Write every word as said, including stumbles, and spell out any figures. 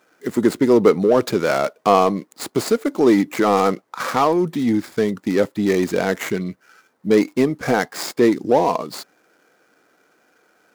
if we could speak a little bit more to that. Um, specifically, John, how do you think the F D A's action may impact state laws?